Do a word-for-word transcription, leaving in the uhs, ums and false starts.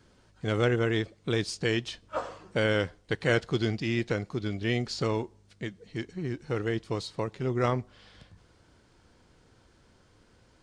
in a very, very late stage. Uh, the cat couldn't eat and couldn't drink, so it, he, he, her weight was four kilograms.